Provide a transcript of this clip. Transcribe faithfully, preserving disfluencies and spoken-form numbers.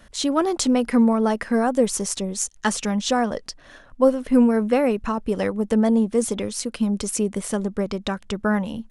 She wanted to make her more like her other sisters, Esther and Charlotte, both of whom were very popular with the many visitors who came to see the celebrated Doctor Burney.